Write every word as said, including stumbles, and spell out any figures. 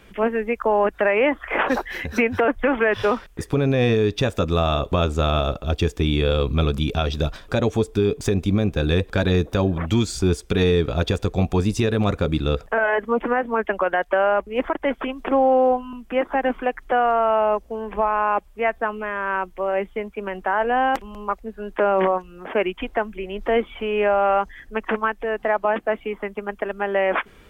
pot să zic, o trăiesc din tot sufletul. Spune-ne ce a stat la baza acestei melodii, Ajda. Care au fost sentimentele care te-au dus spre această compoziție remarcabilă? Îți mulțumesc mult încă o dată. E foarte simplu. Piesa reflectă cumva viața mea sentimentală. Acum sunt fericită, împlinită și mi-am exprimat treaba asta și sentimentele mele